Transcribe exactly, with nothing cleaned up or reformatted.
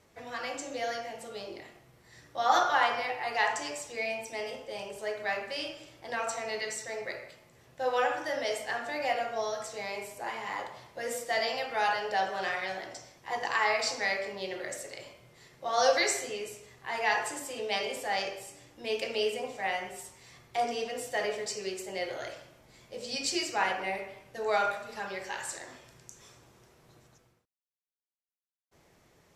I'm Huntington Valley, Pennsylvania. While at Widener, I got to experience many things like rugby and alternative spring break. But one of the most unforgettable experiences I had was studying abroad in Dublin, Ireland, at the Irish American University. While overseas, I got to see many sights, make amazing friends, and even study for two weeks in Italy. If you choose Widener, the world could become your classroom.